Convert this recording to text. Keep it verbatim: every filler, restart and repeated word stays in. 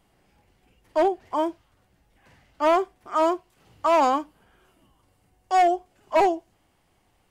Oh, oh, oh, oh, oh, oh, oh.